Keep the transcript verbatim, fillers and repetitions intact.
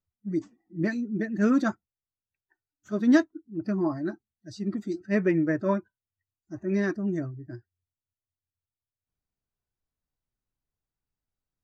vị miễn miễn thứ cho. Câu thứ nhất mà tôi hỏi đó là xin quý vị phê bình về tôi. Là tôi nghe tôi không hiểu gì cả.